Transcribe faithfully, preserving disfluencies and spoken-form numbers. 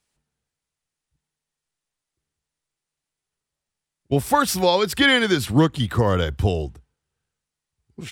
Well, first of all, let's get into this rookie card I pulled.